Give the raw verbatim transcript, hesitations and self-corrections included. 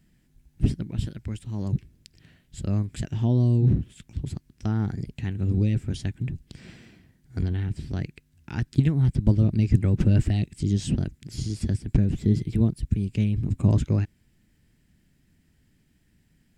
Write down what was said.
Set the, set the brush to hollow. So set the hollow, close up that, and it kind of goes away for a second. And then I have to like, I, you don't have to bother about making it all perfect. You just like, this is testing purposes. If you want to play a game, of course, go ahead.